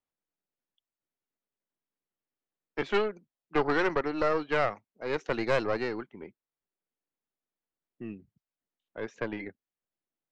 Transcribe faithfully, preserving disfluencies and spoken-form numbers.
Eso lo juegan en varios lados ya. Hay hasta Liga del Valle de Ultimate. Mm, hay esta liga.